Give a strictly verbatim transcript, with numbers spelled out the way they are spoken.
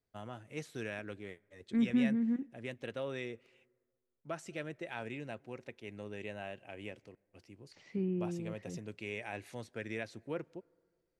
mamá. Eso era lo que habían hecho. Y Ujú, habían, ujú. habían tratado de básicamente abrir una puerta que no deberían haber abierto los tipos, Sí, básicamente sí. haciendo que Alphonse perdiera su cuerpo